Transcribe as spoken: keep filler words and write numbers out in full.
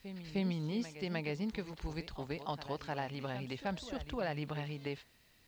féministes, des magazines que vous pouvez trouver entre autres à la librairie des femmes, surtout à la librairie des